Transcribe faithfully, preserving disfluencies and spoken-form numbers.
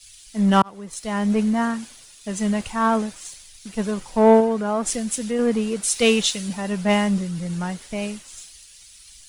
And notwithstanding that, as in a callous, because of cold all sensibility its station had abandoned in my face,